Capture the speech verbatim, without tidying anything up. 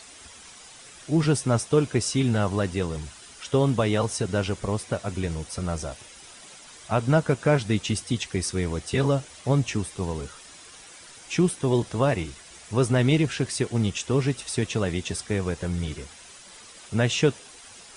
Ужас настолько сильно овладел им, что он боялся даже просто оглянуться назад. Однако каждой частичкой своего тела он чувствовал их. Чувствовал тварей, вознамерившихся уничтожить все человеческое в этом мире. Насчет